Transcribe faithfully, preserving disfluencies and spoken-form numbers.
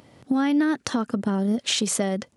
"Why not talk about it?" she said.